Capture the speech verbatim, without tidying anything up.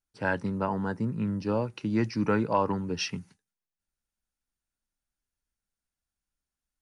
کردین و اومدین اینجا که یه جورایی آروم بشین.